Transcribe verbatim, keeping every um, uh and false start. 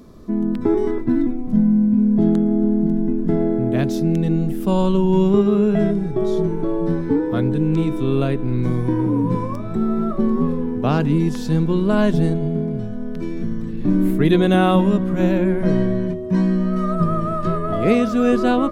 Dancing in fall woods underneath the light moon, bodies symbolizing freedom in our prayer. Jesu is our